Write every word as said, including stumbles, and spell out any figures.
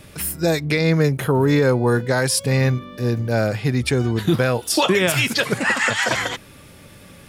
that game in Korea where guys stand and uh, hit each other with belts. What? Yeah.